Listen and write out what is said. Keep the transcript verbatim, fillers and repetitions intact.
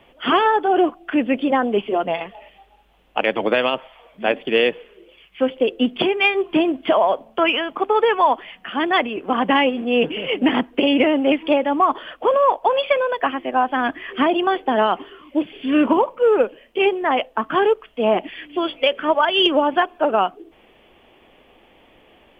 ハードロック好きなんですよね。ありがとうございます。大好きです。そしてイケメン店長ということでもかなり話題になっているんですけれども、このお店の中、長谷川さん入りましたら、もうすごく店内明るくて、そして可愛い和雑貨が